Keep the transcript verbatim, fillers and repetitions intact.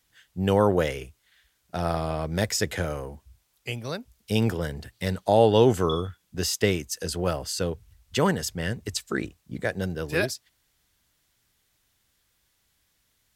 Norway, uh, Mexico, England, England, and all over the States as well. So join us, man. It's free. You got nothing to lose.